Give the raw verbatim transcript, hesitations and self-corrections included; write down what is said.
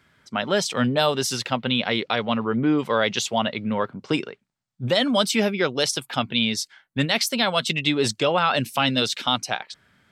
my list, or no, this is a company I, I want to remove or I just want to ignore completely. Then once you have your list of companies, the next thing I want you to do is go out and find those contacts.